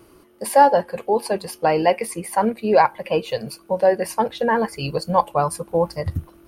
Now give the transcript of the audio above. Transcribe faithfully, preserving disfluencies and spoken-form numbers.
The server could also display legacy SunView applications, although this functionality was not well supported.